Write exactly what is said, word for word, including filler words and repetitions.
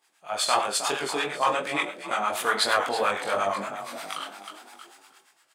uh, sound that's typically on the beat. Uh, for example, like um,